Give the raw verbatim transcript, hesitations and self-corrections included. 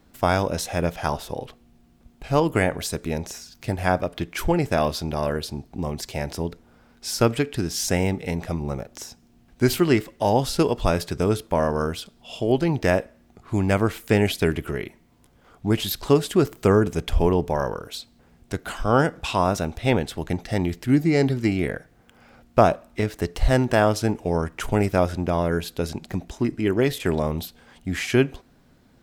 file as head of household. Pell Grant recipients can have up to twenty thousand dollars in loans canceled, subject to the same income limits. This relief also applies to those borrowers holding debt who never finished their degree, which is close to a third of the total borrowers. The current pause on payments will continue through the end of the year, but if the ten thousand dollars or twenty thousand dollars doesn't completely erase your loans, you should